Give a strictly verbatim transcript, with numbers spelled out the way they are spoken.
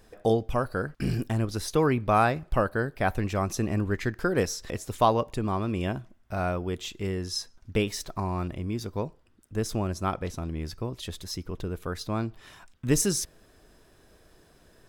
Ol Parker, and it was a story by Parker, Katherine Johnson, and Richard Curtis. It's the follow-up to Mamma Mia, uh, which is based on a musical. This one is not based on a musical. It's just a sequel to the first one. This is